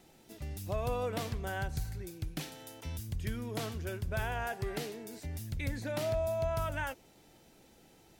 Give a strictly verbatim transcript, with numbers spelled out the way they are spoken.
Hold on my sleeve, two hundred bodies is all I